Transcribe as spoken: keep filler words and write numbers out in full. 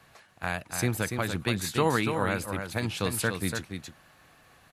Uh, seems like quite a big story, or has the potential certainly to